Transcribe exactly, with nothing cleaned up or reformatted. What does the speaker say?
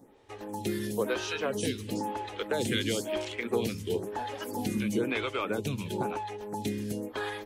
我再试一下这个，这戴起来就要轻松很多。你觉得哪个表带更好看呢？